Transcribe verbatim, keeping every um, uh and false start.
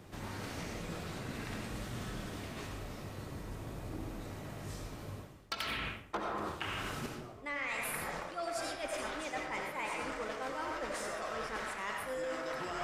Nice， 又是一个强烈的反赛，弥补了刚刚混合走位上的瑕疵。